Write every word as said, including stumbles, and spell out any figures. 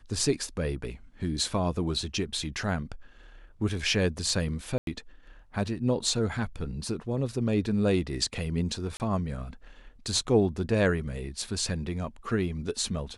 The sixth baby, whose father was a gypsy tramp, would have shared the same fate, had it not so happened that one of the maiden ladies came into the farmyard to scold the dairymaids for sending up cream that smelt